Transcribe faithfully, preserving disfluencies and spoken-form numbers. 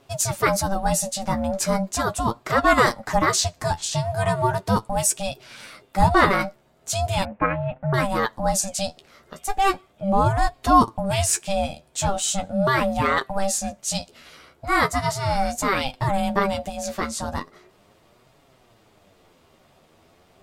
一次贩售的威士忌的名称叫做格巴兰克拉西克シングルモルト威士忌，格巴兰经典单一麦芽威士忌。这边モルト威士忌就是麦芽威士忌，那这个是在二零零八年第一次贩售的。